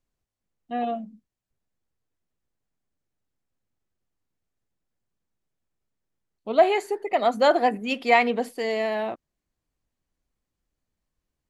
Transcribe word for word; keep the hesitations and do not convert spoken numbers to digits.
اه. والله هي الست كان قصدها تغذيك يعني، بس